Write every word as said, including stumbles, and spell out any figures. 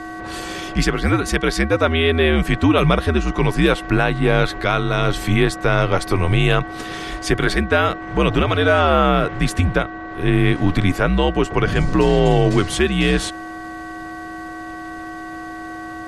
Y se presenta, se presenta también en Fitur, al margen de sus conocidas playas, calas, fiesta, gastronomía. Se presenta, bueno, de una manera distinta, eh, utilizando, pues por ejemplo, webseries,